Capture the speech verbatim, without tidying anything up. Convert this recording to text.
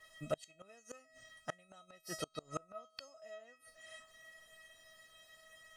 בשינוי הזה, אני מאמצת אותו, ומאותו ערב